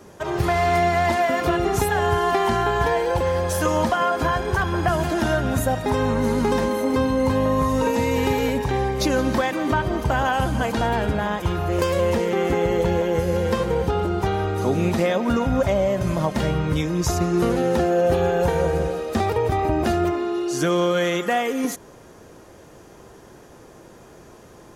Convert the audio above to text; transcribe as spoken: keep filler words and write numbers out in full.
Theo lũ em học hành như xưa rồi đây.